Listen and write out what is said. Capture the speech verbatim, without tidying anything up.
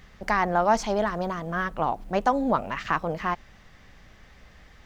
กันแล้วก็ใช้เวลาไม่นานมากหรอกไม่ต้องห่วงนะคะคนไข้